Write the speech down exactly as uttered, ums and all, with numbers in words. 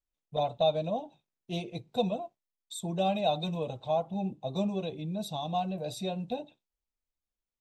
වාර්තා වෙනවා. ඒ එක්කම සූඩානයේ අගනුවර කාටුම් අගනුවර ඉන්න සාමාන්‍ය වැසියන්ට